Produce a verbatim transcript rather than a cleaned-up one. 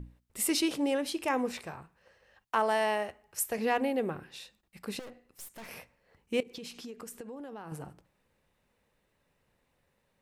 Ty jsi jejich nejlepší kámoška, ale vztah žádný nemáš. Jakože vztah je těžký jako s tebou navázat.